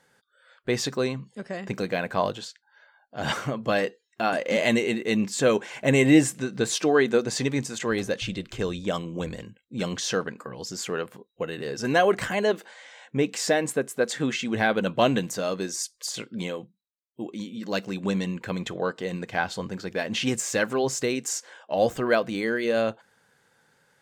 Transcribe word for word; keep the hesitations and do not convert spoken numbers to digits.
basically. Okay. Think like gynecologist. Uh, but uh, and it and so and it is the the story. The, the significance of the story is that she did kill young women, young servant girls, is sort of what it is, and that would kind of make sense. That's that's who she would have an abundance of, is, you know, likely women coming to work in the castle and things like that. And she had several estates all throughout the area.